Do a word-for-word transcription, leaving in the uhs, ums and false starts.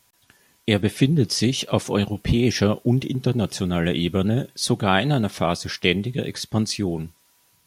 Er befindet sich auf europäischer und internationaler Ebene sogar in einer Phase ständiger Expansion.